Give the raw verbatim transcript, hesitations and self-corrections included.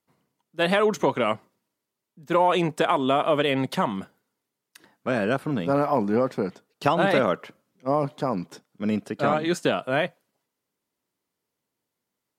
Det här ordspråket då. Dra inte alla över en kam. Vad är det för någonting? Den har jag aldrig hört förut. Kant har jag hört. Ja, kant. Men inte kant. Ja, just det. Nej.